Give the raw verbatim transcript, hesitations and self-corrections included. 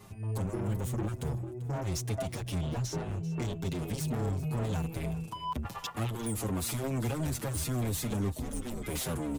Con un nuevo formato, una estética que enlaza el periodismo con el arte. Algo de información, grandes canciones y la locura de empezar un